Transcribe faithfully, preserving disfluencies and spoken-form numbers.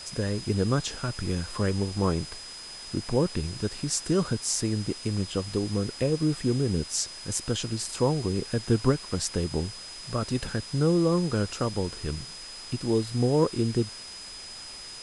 stay in a much happier frame of mind, reporting that he still had seen the image of the woman every few minutes, especially strongly at the breakfast table, but it had no longer troubled him. It was more in the